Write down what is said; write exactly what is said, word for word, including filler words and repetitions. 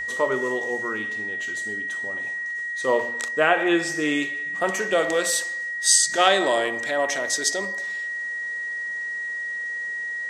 It's probably a little over eighteen inches, maybe twenty. So that is the Hunter Douglas Skyline panel track system.